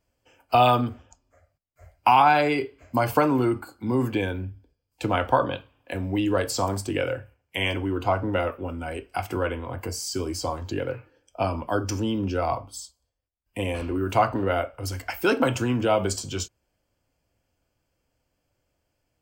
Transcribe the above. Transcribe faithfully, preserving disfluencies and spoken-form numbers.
Um, I, my friend Luke moved in to my apartment and we write songs together. And we were talking about one night after writing like a silly song together, um, our dream jobs. And we were talking about, I was like, I feel like my dream job is to just